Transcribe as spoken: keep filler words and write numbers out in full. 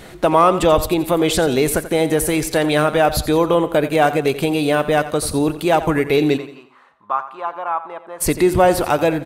तमाम जॉब्स की इन्फॉर्मेशन ले सकते हैं। जैसे इस टाइम यहाँ पे आप स्क्रॉल डाउन करके आके देखेंगे, यहाँ पे आपको स्कोर की आपको डिटेल मिलेगी। बाकी अगर आपने अपने सिटीज़ वाइज अगर